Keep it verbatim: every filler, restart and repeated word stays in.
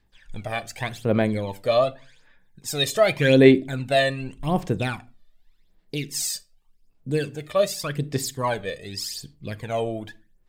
and perhaps catch Flamengo off guard. So they strike early, and then after that, it's the the closest I could describe it is like an old